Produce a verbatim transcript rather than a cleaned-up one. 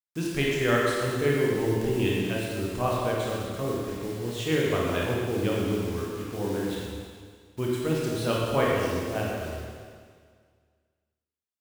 This patriarch's unfavorable opinion as to the prospects of the colored people was shared by my hopeful young widower before mentioned, who expressed himself quite as emphatically.